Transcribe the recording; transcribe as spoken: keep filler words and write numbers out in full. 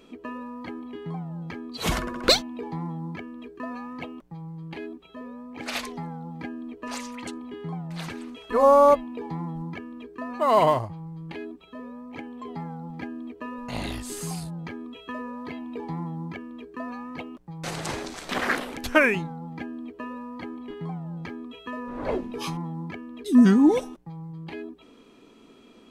Yup. Oh. S. T. You?